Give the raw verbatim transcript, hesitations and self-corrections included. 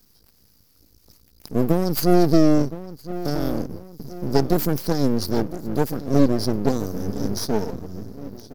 We're going through the uh, the different things that different leaders have done and, and said.